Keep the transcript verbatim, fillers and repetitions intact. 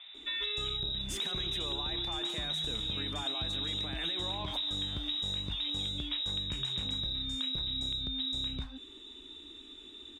Coming to a live podcast of Revitalize and Replant, and they were all...